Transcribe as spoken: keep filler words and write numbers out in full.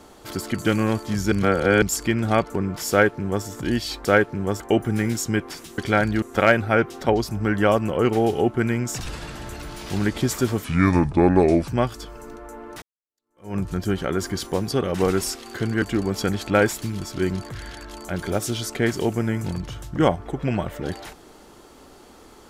Es gibt ja nur noch diese äh, Skin-Hub und Seiten, was weiß ich, Seiten, was Openings mit kleinen dreieinhalbtausend Milliarden Euro Openings, wo man eine Kiste für vierhundert Dollar aufmacht. Und natürlich alles gesponsert, aber das können wir YouTube uns ja nicht leisten, deswegen ein klassisches Case-Opening und ja, gucken wir mal vielleicht.